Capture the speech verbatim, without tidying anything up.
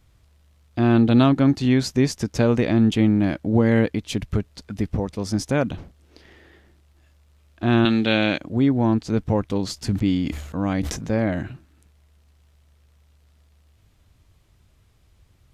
And I'm now going to use this to tell the engine uh, where it should put the portals instead. And uh, we want the portals to be right there.